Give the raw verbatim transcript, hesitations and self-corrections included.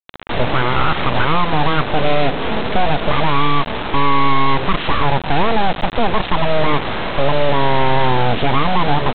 العام داخل كانت على برشا أوروبيين وتركيا برشا من من جيراننا اللي هم